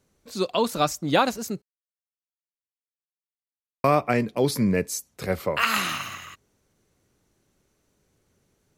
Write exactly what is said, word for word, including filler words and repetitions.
So ausrasten. Ja, das ist ein... War ein Außennetztreffer. Ah.